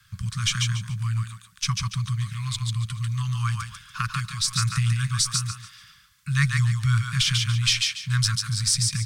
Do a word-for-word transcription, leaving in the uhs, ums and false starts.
a Pótlás Európa bajnok csapatot, amikről azt gondoltuk, hogy na majd, hát ők aztán tényleg, aztán legjobb esetben is nemzetközi szinten